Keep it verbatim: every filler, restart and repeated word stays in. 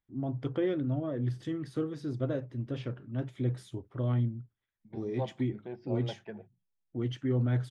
منطقيا ان هو الستريمينج سيرفيسز بدأت تنتشر، نتفليكس وبرايم واتش بالظبط، بي كنت لسه اقول لك واتش كده. واتش بي او ماكس